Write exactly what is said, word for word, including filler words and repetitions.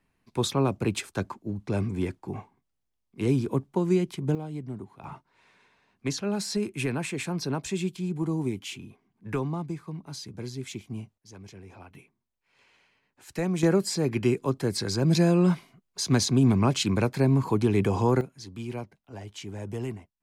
poslala pryč v tak útlém věku. Její odpověď byla jednoduchá. Myslela si, že naše šance na přežití budou větší. Doma bychom asi brzy všichni zemřeli hlady. V témže roce, kdy otec zemřel, jsme s mým mladším bratrem chodili do hor sbírat léčivé byliny.